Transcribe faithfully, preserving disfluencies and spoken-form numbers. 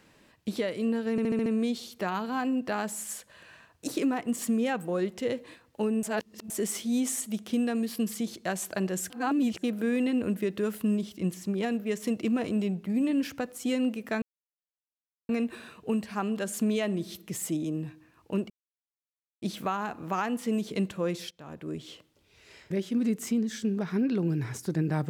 Ich erinnere mich daran, dass ich immer ins Meer wollte und dass es hieß, die Kinder müssen sich erst an das Grammy gewöhnen und wir dürfen nicht ins Meer. Und wir sind immer in den Dünen spazieren gegangen und haben das Meer nicht gesehen. Und ich war wahnsinnig enttäuscht dadurch. Welche medizinischen Behandlungen hast du denn da